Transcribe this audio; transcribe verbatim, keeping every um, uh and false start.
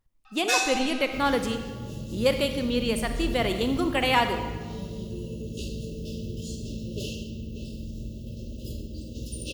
என்ன பெரிய டெக்னாலஜி! இயற்கைக்கு மீறிய சக்தி வேற எங்கும் கிடையாது.